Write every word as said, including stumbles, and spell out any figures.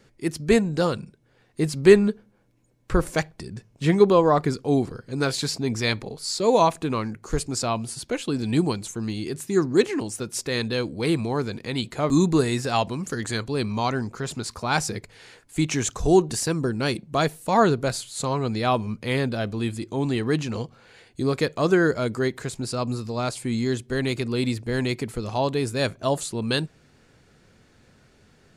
It's been done. It's been perfected. Jingle Bell Rock is over, and that's just an example. So often on Christmas albums, especially the new ones for me, it's the originals that stand out way more than any cover. Bublé's album, for example, a modern Christmas classic, features Cold December Night, by far the best song on the album, and I believe the only original. You look at other uh, great Christmas albums of the last few years, Bare Naked Ladies, Bare Naked for the Holidays, they have Elf's Lament.